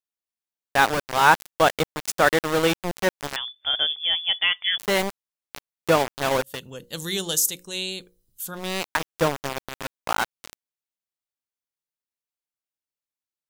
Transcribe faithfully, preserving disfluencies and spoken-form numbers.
that would last, but if we started a relationship, uh, yeah, yeah, that happened, don't know if it would. Realistically, for me, I don't know if it would last.